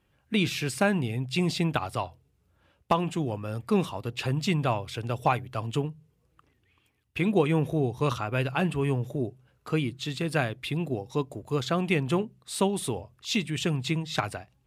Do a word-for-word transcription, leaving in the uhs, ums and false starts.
历时三年精心打造，帮助我们更好地沉浸到神的话语当中。苹果用户和海外的安卓用户可以直接在苹果和谷歌商店中搜索戏剧圣经下载，